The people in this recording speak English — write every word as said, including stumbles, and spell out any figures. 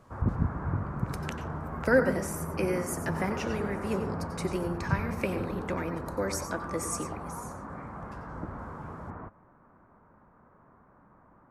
Verbus is eventually revealed to the entire family during the course of this series.